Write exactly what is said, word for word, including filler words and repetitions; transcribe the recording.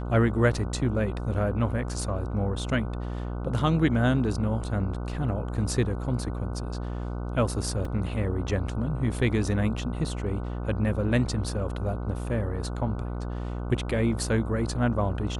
I regretted too late that I had not exercised more restraint, but the hungry man does not and cannot consider consequences, else a certain hairy gentleman who figures in ancient history had never lent himself to that nefarious compact, which gave so great an advantage